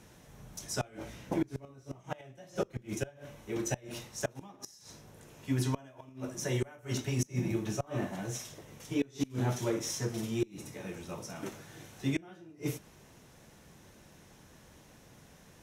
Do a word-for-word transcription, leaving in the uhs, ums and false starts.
So if you were to run this on a high-end desktop computer, it would take several months. If you were to run it on, let's say, your average P C that your designer has, he or she would have to wait several years to get those results out. So you can imagine if